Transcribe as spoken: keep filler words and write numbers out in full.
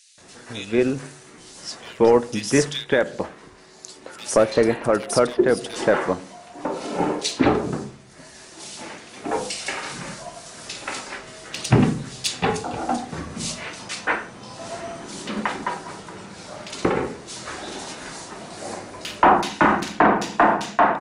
will for this step, first, second, third, third step, step.